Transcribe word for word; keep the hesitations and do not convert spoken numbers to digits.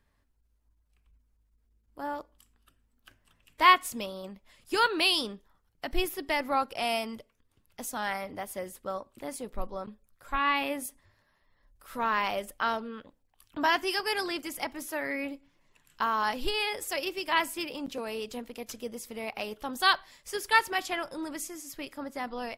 Well, that's mean. You're mean. A piece of bedrock and a sign that says, well, there's your problem. Cries. Cries. Um, but I think I'm going to leave this episode uh, here. So if you guys did enjoy it, don't forget to give this video a thumbs up. Subscribe to my channel and leave a super sweet comment down below.